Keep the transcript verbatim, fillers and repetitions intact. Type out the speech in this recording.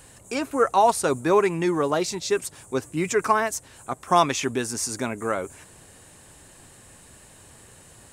If we're also building new relationships with future clients, I promise your business is going to grow.